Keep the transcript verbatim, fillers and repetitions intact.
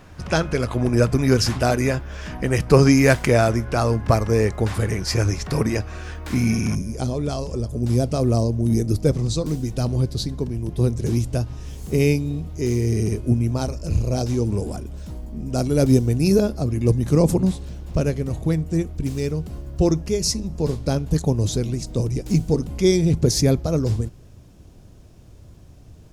Bastante la comunidad universitaria en estos días, que ha dictado un par de conferencias de historia y han hablado, la comunidad ha hablado muy bien de usted, profesor. Lo invitamos a estos cinco minutos de entrevista en eh, Unimar Radio Global. Darle la bienvenida, abrir los micrófonos para que nos cuente primero por qué es importante conocer la historia y por qué en especial para los